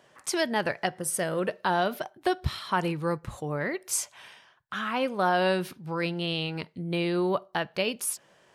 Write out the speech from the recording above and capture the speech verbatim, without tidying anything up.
to another episode of the Potty Report. I love bringing new updates